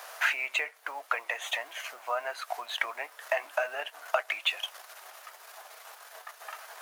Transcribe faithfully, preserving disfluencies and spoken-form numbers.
featured two contestants, one a school student and other a teacher.